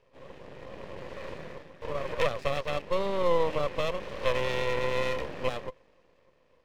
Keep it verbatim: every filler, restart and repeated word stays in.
Wah, salah satu motor dari